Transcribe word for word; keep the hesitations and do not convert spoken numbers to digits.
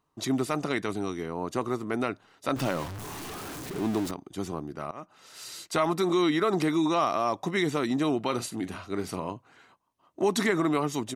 지금도 산타가 있다고 생각해요. 저 그래서 맨날 산타요. 운동삼 죄송합니다. 자, 아무튼 그 이런 개그가 아, 코빅에서 인정을 못 받았습니다. 그래서 어떻게 그러면 할 수 없지.